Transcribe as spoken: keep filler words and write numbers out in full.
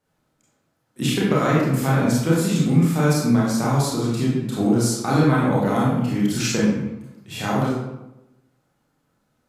Ich bin bereit, im Fall eines plötzlichen Unfalls und meines daraus resultierenden Todes alle meine Organe und Gewebe zu spenden. Ich habe